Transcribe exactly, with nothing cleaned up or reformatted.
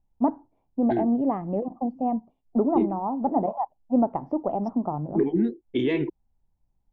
mất. Nhưng mà Ừm. em nghĩ là nếu em không xem, đúng là Ừm. nó vẫn ở đấy thật, nhưng mà cảm xúc của em nó không còn nữa. Đúng, ý anh